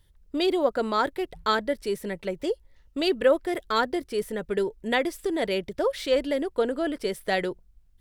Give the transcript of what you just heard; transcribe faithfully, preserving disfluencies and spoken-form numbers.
మీరు ఒక market order చేసినట్లయితే, మీ బ్రోకర్ ఆర్డర్ చేసినప్పుడు నడుస్తున్న రేటుతో షేర్లను కొనుగోలు చేస్తాడు.